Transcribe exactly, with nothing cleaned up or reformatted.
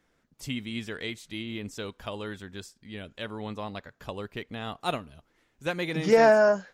T Vs are H D, and so colors are just, you know, everyone's on like a color kick now. I don't know. Does that make it any yeah. sense?